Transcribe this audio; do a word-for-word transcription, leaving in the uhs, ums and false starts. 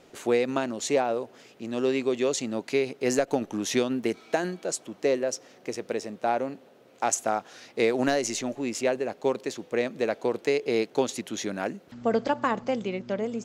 fue manoseado, y no lo digo yo, sino que es la conclusión de tantas tutelas que se presentaron hasta eh, una decisión judicial de la Corte Suprema, de la Corte eh, Constitucional. Por otra parte, el director del